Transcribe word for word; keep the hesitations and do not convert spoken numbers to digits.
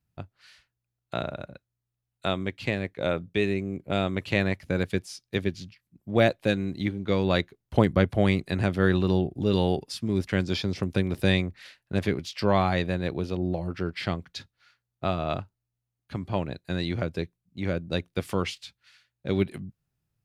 uh, a mechanic, a bidding uh, mechanic that if it's if it's wet, then you can go like point by point and have very little little smooth transitions from thing to thing. And if it was dry, then it was a larger chunked uh, component, and then you had to you had like the first it would